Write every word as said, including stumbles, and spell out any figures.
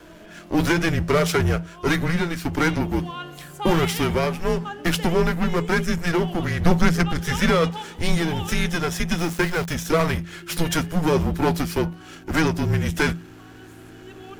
Одредени прашања регулирани со предлогот. Она што е важно е што во него има прецизни рокови и докрај се прецизираат ингеренциите на сите засегнати страни што учествуваат во процесот, велат од министерството.